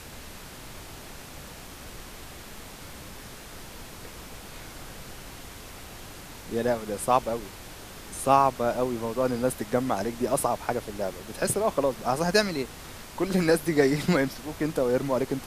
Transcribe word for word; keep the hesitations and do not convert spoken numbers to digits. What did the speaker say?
يا لا ده صعب قوي، صعب قوي موضوع ان الناس تتجمع عليك، دي اصعب حاجه في اللعبه. بتحس ان هو خلاص اصل هتعمل ايه، كل الناس دي جايين ويمسكوك انت ويرموا عليك انت